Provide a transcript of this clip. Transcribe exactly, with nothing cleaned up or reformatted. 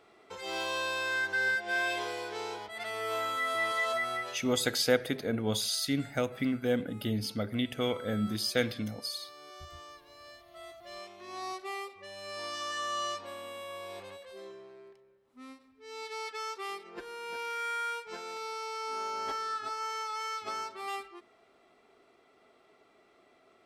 She was accepted and was seen helping them against Magneto and the Sentinels.